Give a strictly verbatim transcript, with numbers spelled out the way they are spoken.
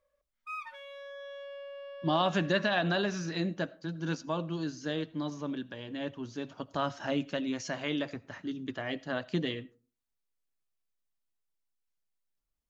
ما هو في الداتا اناليسز انت بتدرس برضو ازاي تنظم البيانات وازاي تحطها في هيكل يسهل لك التحليل بتاعتها كده يعني.